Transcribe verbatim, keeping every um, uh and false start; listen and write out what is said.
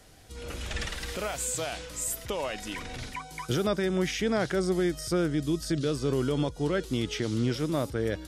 Трасса сто один. Женатые мужчины, оказывается, ведут себя за рулем аккуратнее, чем неженатые.